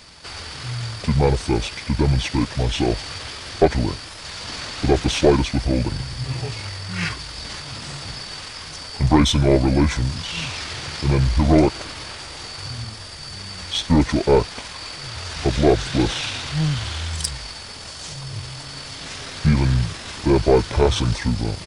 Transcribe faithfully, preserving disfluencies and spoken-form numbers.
did manifest to demonstrate to myself, utterly, without the slightest withholding, embracing all relations in an heroic, spiritual act of love bliss, even thereby passing through them.